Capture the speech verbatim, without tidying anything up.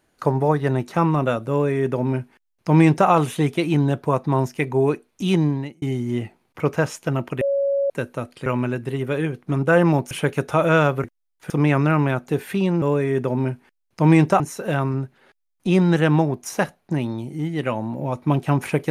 konvojen i Kanada, då är ju de, de är ju inte alls lika inne på att man ska gå in i protesterna på det sättet att liksom, eller driva ut, men däremot försöka ta över. För så menar de att det finns, då är ju de, de är ju inte alls en inre motsättning i dem, och att man kan försöka